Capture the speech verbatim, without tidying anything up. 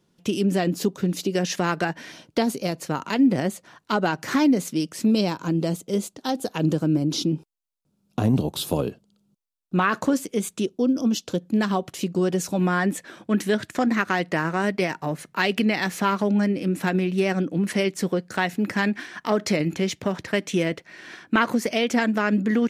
ihm sein zukünftiger Schwager, dass er zwar anders, aber keineswegs mehr anders ist als andere Menschen. Eindrucksvoll. Markus ist die unumstrittene Hauptfigur des Romans und wird von Harald Darrer, der auf eigene Erfahrungen im familiären Umfeld zurückgreifen kann, authentisch porträtiert. Markus' Eltern waren blutige